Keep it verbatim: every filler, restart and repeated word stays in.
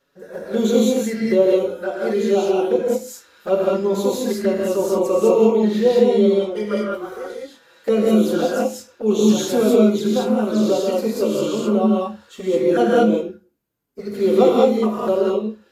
النصوص الإرجاع والبث، هذه النصوص اللي كانت سوف تضر من جانب قمة كانت رجعت ورجعتها جمعنا رجعت ترجعون لها شوية بأدب في غالب أفضل